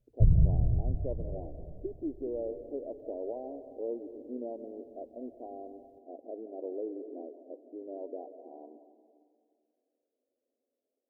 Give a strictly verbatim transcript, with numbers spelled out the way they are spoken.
Touchline nine seven one, two two zero, K X R Y, or you can email me at any time at heavy metal ladies night at gmail dot com.